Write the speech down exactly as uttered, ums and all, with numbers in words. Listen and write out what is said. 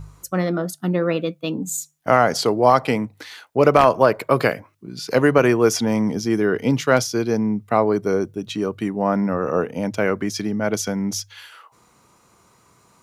It's one of the most underrated things. All right. So walking, what about like, okay, is everybody listening is either interested in probably the, the G L P one or, or anti-obesity medicines,